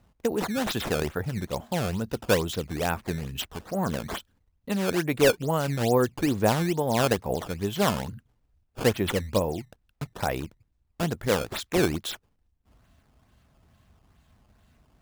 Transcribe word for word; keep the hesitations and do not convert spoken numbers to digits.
it was necessary for him to go home at the close of the afternoon's performance in order to get one or two valuable articles of his own, such as a boat, a kite, and a pair of skates.